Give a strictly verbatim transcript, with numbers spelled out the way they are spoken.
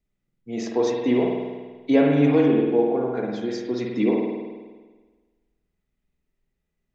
mi dispositivo y a mi hijo yo le puedo colocar en su dispositivo